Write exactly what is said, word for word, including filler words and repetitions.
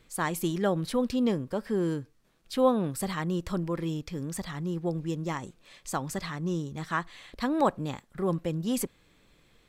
สายสีลมช่วงที่หนึ่งก็คือช่วงสถานีธนบุรีถึงสถานีวงเวียนใหญ่สองสถานีนะคะทั้งหมดเนี่ยรวมเป็นยี่สิบ